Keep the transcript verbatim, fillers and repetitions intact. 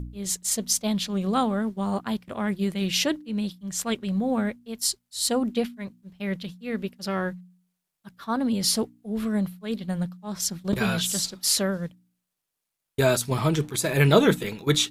is substantially lower, while I could argue they should be making slightly more, it's so different compared to here because our economy is so overinflated and the cost of living yes. is just absurd. Yes, one hundred percent. And another thing, which